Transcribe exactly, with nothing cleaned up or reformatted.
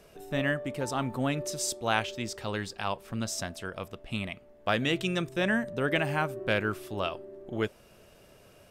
thinner because I'm going to splash these colors out from the center of the painting. By making them thinner, they're gonna have better flow. With